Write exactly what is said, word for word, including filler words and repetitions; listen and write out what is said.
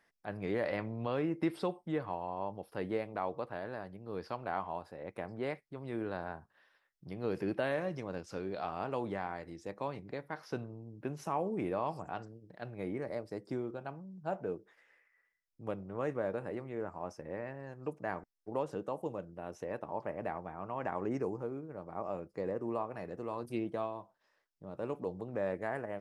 Anh nghĩ là em mới tiếp xúc với họ một thời gian đầu, có thể là những người sống đạo họ sẽ cảm giác giống như là những người tử tế, nhưng mà thật sự ở lâu dài thì sẽ có những cái phát sinh tính xấu gì đó mà anh anh nghĩ là em sẽ chưa có nắm hết được. Mình mới về có thể giống như là họ sẽ lúc nào cũng đối xử tốt với mình, là sẽ tỏ vẻ đạo mạo, nói đạo lý đủ thứ, rồi bảo ờ kệ để tôi lo cái này, để tôi lo cái kia cho. Nhưng mà tới lúc đụng vấn đề cái là em